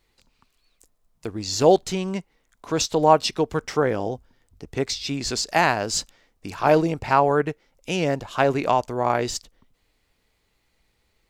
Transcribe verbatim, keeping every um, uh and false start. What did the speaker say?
The resulting Christological portrayal depicts Jesus as the highly empowered and highly authorized